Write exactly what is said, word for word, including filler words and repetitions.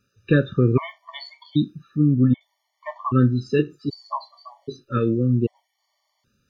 quatre rue Fumbuli, quatre-vingt-dix-sept, six cent soixante-dix à Ouangani.